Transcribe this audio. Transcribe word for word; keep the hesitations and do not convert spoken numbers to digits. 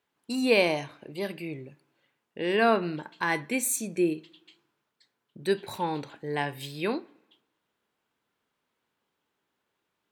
Hier, virgule, l'homme a décidé de prendre l'avion.